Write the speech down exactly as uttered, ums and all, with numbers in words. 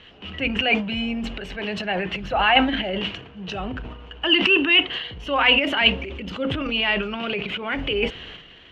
things like beans, spinach and everything. So I am health junk a little bit, so I guess I it's good for me. I don't know, like if you want to taste